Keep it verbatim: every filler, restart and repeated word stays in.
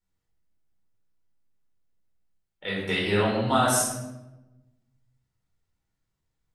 El tejido aún más.